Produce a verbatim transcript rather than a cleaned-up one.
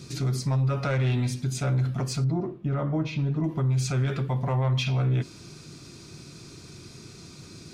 с мандатариями специальных процедур и рабочими группами Совета по правам человека.